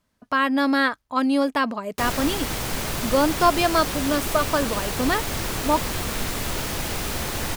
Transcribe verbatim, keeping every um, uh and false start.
पार्नमा अन्योलता भए तापनि गन्तव्यमा पुग्न सफल भएकोमा म